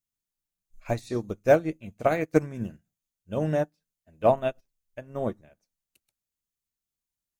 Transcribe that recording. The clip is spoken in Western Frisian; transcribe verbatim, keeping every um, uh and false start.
Hy sil betelje yn trije terminen: no net en dan net en noait net.